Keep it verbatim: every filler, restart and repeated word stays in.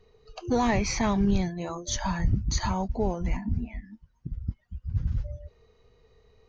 赖上面流传超过两年